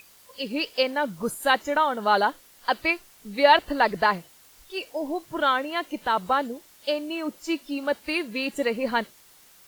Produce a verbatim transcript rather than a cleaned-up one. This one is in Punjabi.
ਇਹ ਇੰਨਾ ਗੁੱਸਾ ਚੜ੍ਹਾਉਣ ਵਾਲਾ ਅਤੇ ਵਿਅਰਥ ਲੱਗਦਾ ਹੈ ਕੀ ਉਹ ਪੁਰਾਣੀਆਂ ਕਿਤਾਬਾਂ ਨੂੰ ਇੰਨੀ ਉੱਚੀ ਕੀਮਤ 'ਤੇ ਵੇਚ ਰਹੇ ਹਨ।